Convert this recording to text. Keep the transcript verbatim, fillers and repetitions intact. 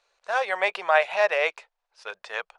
"Now you're making my head ache," said Tip.